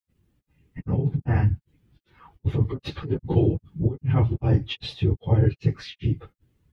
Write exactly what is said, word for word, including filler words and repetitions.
An old man who forgot to put a gold wooden half light just to acquire six sheep.